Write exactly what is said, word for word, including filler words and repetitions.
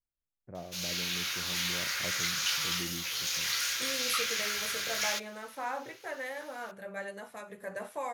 trabalhando nesse ramo automobilístico, assim. Isso, que daí você trabalha na fábrica, né? Ah, trabalha na fábrica da Ford.